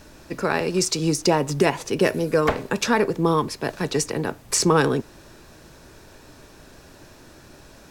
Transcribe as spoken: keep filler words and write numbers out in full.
The cry. I used to use Dad's death to get me going. I tried it with Mom's, but I just end up smiling.